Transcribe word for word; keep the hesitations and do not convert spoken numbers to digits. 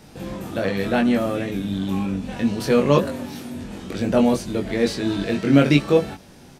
el año en el, el Museo Rock. Presentamos lo que es el, el primer disco,